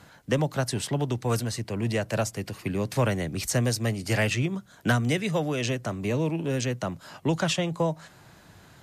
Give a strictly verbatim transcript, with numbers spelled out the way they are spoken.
demokraciu, slobodu, povedzme si to ľudia teraz v tejto chvíli otvorene. My chceme zmeniť režim, nám nevyhovuje, že je tam Bieloru, že je tam Lukašenko.